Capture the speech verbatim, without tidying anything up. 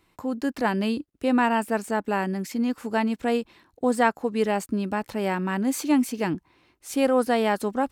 खौ दोत्रानै बेमार आजार जाब्ला नोंसिनि खुगानिफ्राय अजा खबिराजनि बाथ्राया मानो सिगां सिगां, सेर अजाया जब्राब